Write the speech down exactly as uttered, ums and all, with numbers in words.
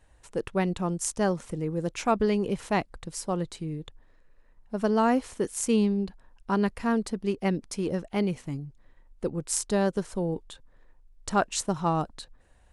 that went on stealthily with a troubling effect of solitude, of a life that seemed unaccountably empty of anything that would stir the thought, touch the heart,